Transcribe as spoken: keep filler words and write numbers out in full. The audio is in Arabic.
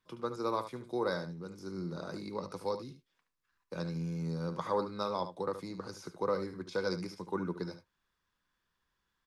طول بنزل العب فيهم كوره، يعني بنزل اي وقت فاضي يعني. بحاول ان أنا العب كوره فيه، بحس الكوره ايه بتشغل الجسم كله كده.